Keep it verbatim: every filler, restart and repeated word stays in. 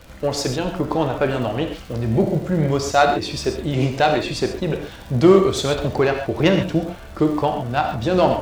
On le sait bien que quand on n'a pas bien dormi, on est beaucoup plus maussade et susceptible, irritable et susceptible de se mettre en colère pour rien du tout que quand on a bien dormi.